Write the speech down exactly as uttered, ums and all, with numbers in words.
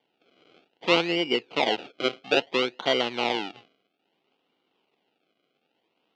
Turning the top of butter calamari.